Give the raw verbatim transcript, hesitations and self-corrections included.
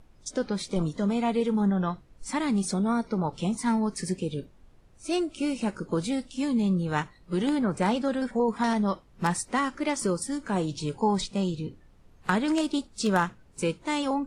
人として認められるものの、さらにその後も研鑽を続ける。せんきゅうひゃくごじゅうきゅうねんには、ブルーのザイドルフォーハーのマスタークラスを数回受講している。アルゲリッチは、絶対音